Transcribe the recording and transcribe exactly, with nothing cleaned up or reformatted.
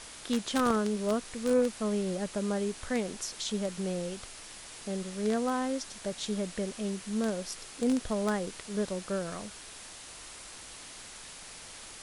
Qi-Chan looked ruefully at the muddy prints she had made, and realized that she had been a most impolite little girl.